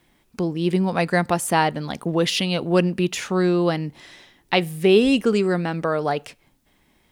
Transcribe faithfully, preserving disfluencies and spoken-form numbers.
believing what my grandpa said and like wishing it wouldn't be true. And I vaguely remember like